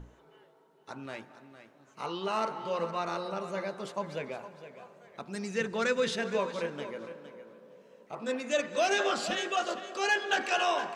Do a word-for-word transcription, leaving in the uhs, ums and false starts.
আর নাই। আল্লাহর দরবার, আল্লাহর জায়গা তো সব জায়গা। আপনি নিজের ঘরে বসে দোয়া করেন না কেন? আপনি নিজের ঘরে বসে ইবাদত করেন না কেন?